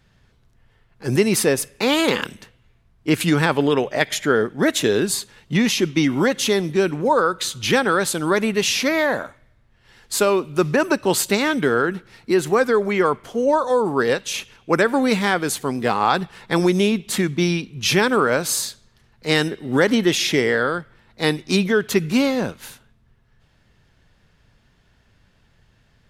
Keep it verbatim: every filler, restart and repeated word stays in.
And then he says, and if you have a little extra riches, you should be rich in good works, generous and ready to share. So the biblical standard is whether we are poor or rich, whatever we have is from God, and we need to be generous and ready to share and eager to give.